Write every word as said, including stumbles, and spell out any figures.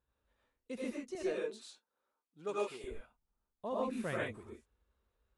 If it didn't, look here. I'll be frank with you.